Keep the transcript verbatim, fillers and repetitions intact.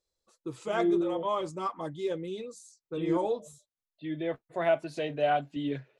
the fact you, that the Ramah is not Magia means that he holds? Do you therefore have to say that the